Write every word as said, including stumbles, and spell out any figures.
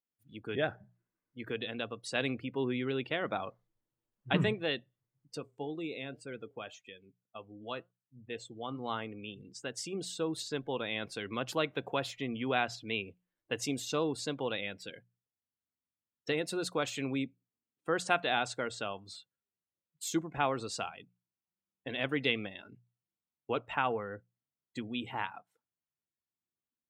you could yeah. you could end up upsetting people who you really care about. Hmm. I think that to fully answer the question of what this one line means, that seems so simple to answer, much like the question you asked me, that seems so simple to answer. To answer this question, we first have to ask ourselves, superpowers aside, an everyday man, what power do we have?